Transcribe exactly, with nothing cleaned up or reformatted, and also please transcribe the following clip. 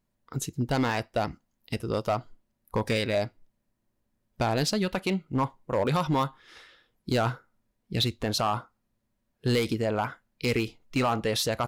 sitten tämä, että, että tuota, kokeilee päällensä jotakin, no, roolihahmoa, ja, ja sitten saa leikitellä eri tilanteissa ja